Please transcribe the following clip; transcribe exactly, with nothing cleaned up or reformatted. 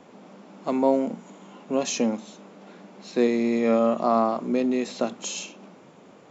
Among Russians there are many such.